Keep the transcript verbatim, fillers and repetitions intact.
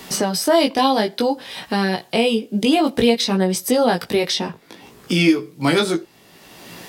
Savu seju tā, lai tu uh, ej Dieva priekšā, nevis cilvēku priekšā. И мое